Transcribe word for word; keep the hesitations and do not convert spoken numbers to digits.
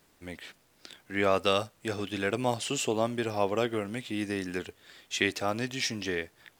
demek. Rüyada Yahudilere mahsus olan bir havra görmek iyi değildir. Şeytani düşünceye,